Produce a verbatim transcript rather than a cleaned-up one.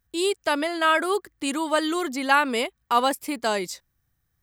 ई तमिलनाडुक तिरुवल्लुर जिलामे अवस्थित अछि।